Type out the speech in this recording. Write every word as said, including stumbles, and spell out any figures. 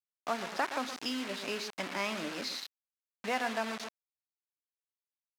As de takomst ivisch is en einlik is, wêrom dan